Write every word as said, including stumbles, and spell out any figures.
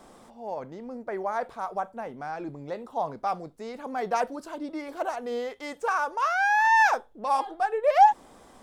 โอ้โหนี่มึงไปไหว้พระวัดไหนมาหรือมึงเล่นของหรือเปล่ามูจี้ทำไมได้ผู้ชายดีๆขนาดนี้อิจฉามากบอกกูมาดิ